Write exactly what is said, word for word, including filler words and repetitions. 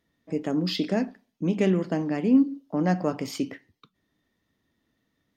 Eta musikak, Mikel Urdangarin, honakoak ezik.